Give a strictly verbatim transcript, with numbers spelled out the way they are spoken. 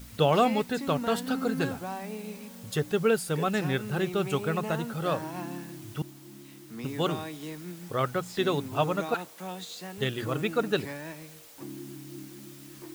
दल मते तटस्थ करदेला जेतेबेले सेमाने निर्धारित जोगाण तारीखर पूर्व प्रोडक्ट उद्भावन कर डेलीवर भी करदेले।